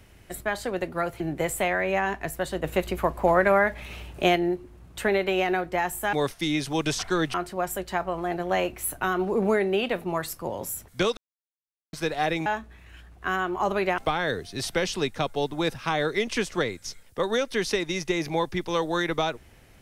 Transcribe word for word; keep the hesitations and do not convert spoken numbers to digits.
Especially with the growth in this area, especially the fifty-four corridor in Trinity and Odessa. More fees will discourage onto Wesley Chapel and Land O'Lakes. Um, we're in need of more schools. Buildings that adding uh, um, all the way down buyers, especially coupled with higher interest rates. But realtors say these days more people are worried about